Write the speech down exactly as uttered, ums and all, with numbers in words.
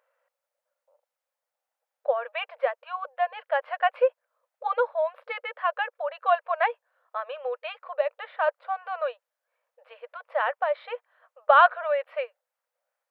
Corbett জাতীয় উদ্যানের কাছাকাছি কোনো হোমস্টেতে থাকার পরিকল্পনায় আমি মোটেই খুব একটা স্বাচ্ছন্দ্য নই, যেহেতু চারপাশে বাঘ রয়েছে।